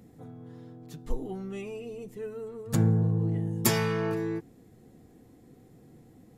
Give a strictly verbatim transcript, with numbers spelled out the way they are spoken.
to pull me through.